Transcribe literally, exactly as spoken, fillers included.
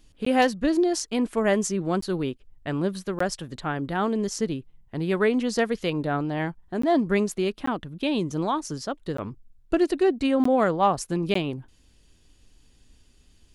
He has business in Forense once a week and lives the rest of the time down in the city, and he arranges everything down there and then brings the account of gains and losses up to them. But it's a good deal more loss than gain.